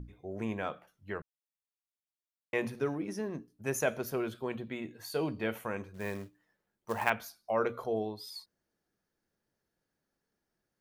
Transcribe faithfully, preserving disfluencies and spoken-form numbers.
lean up your. And the reason this episode is going to be so different than perhaps articles